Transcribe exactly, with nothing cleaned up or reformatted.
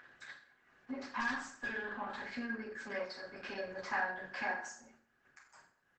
It passed through what a few weeks later became the town of Kersey.